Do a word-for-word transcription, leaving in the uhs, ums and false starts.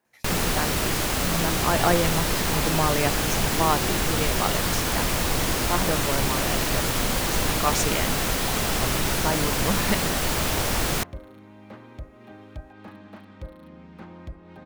Tämän tämän ai aiemmat niinku maljat, niin sehän vaatii hyvin paljon sitä tahdonvoimaa ja ehkä sitä kasien tajunnut.